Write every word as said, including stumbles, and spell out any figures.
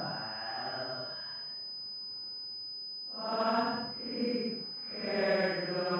Vad tycker du?